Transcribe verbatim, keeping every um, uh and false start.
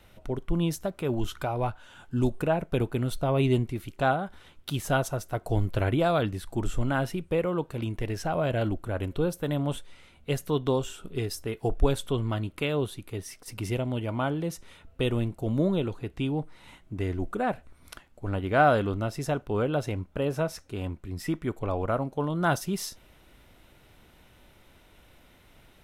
oportunista que buscaba lucrar, pero que no estaba identificada, quizás hasta contrariaba el discurso nazi, pero lo que le interesaba era lucrar. Entonces tenemos estos dos este, opuestos maniqueos, y que si, si quisiéramos llamarles, pero en común el objetivo de lucrar. Con la llegada de los nazis al poder, las empresas que en principio colaboraron con los nazis